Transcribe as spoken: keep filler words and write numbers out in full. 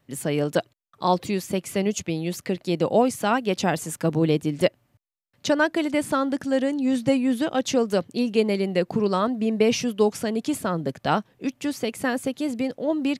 sayıldı. altı yüz seksen üç bin yüz kırk yedi oysa geçersiz kabul edildi. Çanakkale'de sandıkların yüzde yüzü açıldı. İl genelinde kurulan bin beş yüz doksan iki sandıkta üç yüz seksen sekiz bin on bir